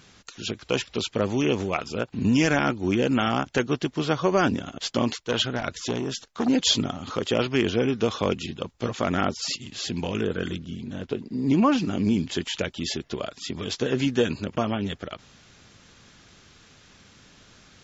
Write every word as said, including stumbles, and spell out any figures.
że ktoś, kto sprawuje władzę, nie reaguje na tego typu zachowania. Stąd też reakcja jest konieczna. Chociażby jeżeli dochodzi do profanacji, symboli religijne, to nie można milczeć w takiej sytuacji, bo jest to ewidentne łamanie prawa.